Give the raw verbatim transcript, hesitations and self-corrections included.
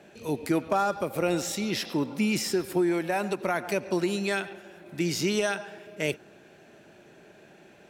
O que o Papa Francisco disse foi olhando para a capelinha, dizia, é